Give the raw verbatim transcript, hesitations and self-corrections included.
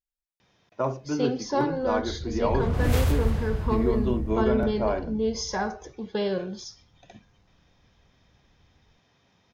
Das bildet die Grundlage für die Auskunft, die wir unseren Bürgern erteilen. New South Wales.